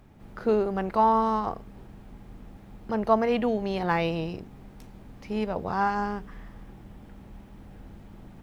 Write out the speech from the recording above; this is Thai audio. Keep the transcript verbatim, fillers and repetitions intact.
คือมันก็มันก็ไม่ได้ดูมีอะไรที่แบบว่า